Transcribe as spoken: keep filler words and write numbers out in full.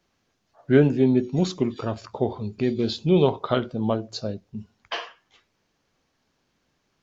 Würden wir mit Muskelkraft kochen, gäbe es nur noch kalte Mahlzeiten.